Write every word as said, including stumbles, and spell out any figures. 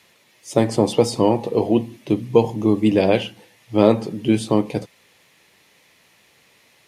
cinq cent soixante route de Borgo Village, vingt, deux cent quatre-vingts